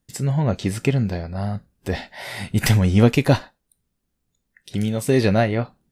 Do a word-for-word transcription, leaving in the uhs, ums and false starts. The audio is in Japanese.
いつの方が気づけるんだよなって言っても言い訳か。君のせいじゃないよ。